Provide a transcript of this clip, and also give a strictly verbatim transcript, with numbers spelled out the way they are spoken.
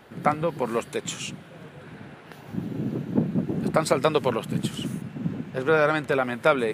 saltando por los techos. Están saltando por los techos. Es verdaderamente lamentable